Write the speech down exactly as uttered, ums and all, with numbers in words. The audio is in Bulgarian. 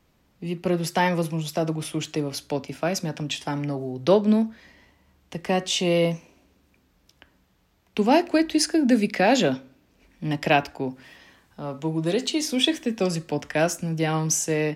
ви предоставим възможността да го слушате в Spotify. Смятам, че това е много удобно. Така че това е, което исках да ви кажа накратко. Благодаря, че изслушахте този подкаст. Надявам се